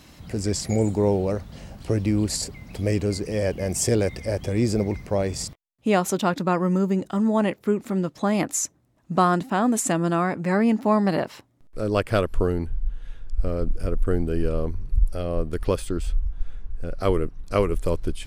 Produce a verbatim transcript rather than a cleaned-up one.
As a small grower, produce tomatoes at, and sell it at a reasonable price. He also talked about removing unwanted fruit from the plants. Bond found the seminar very informative. I like how to prune, uh, how to prune the uh, uh, the clusters. Uh, I would have I would have thought that